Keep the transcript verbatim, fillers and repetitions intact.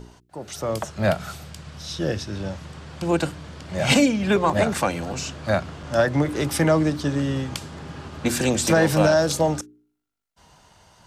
kop staat. Ja. Jezus, ja. Je wordt er ja. helemaal ja. eng van, jongens. Ja, ja ik, moet, ik vind ook dat je die... Die twee van Duitsland...